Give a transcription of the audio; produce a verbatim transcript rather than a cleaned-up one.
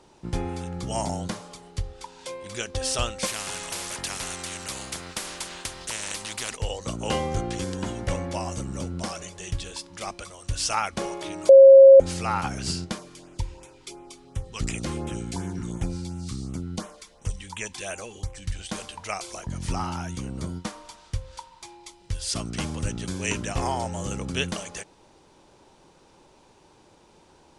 warm. You got the sunshine all the time, you know. And you got all the older people who don't bother nobody. They just dropping on the sidewalk, you know, flies. What can you do, you know? When you get that old, you just got to drop like a fly, you know. There's some people that just wave their arm a little bit like that.